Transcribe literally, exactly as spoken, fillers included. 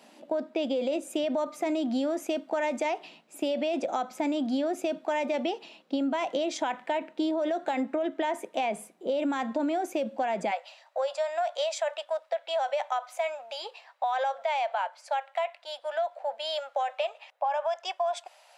করতে গেলে সেভ অপশানে গিয়েও সেভ করা যায়, সেভ এজ অপশানে গিয়েও সেভ করা যাবে, কিংবা এর শর্টকাট কি হলো কন্ট্রোল প্লাস এস, এর মাধ্যমেও সেভ করা যায়। ওই জন্য এর সঠিক উত্তরটি হবে option D, all of the above. Shortcut কিগুলো খুবই ইম্পর্টেন্ট। পরবর্তী প্রশ্ন,